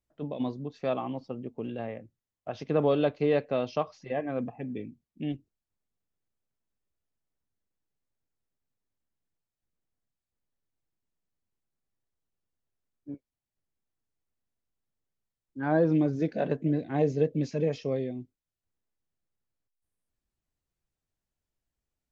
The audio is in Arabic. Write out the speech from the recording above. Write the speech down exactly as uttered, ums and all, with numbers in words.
تبقى مظبوط فيها العناصر دي كلها يعني. عشان كده بقول لك هي كشخص يعني انا بحب يعني. مم. عايز مزيكا رتم، عايز رتم سريع شوية.